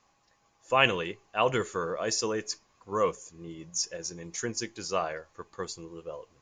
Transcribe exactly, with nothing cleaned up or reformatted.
Finally, Alderfer isolates growth needs as an intrinsic desire for personal development.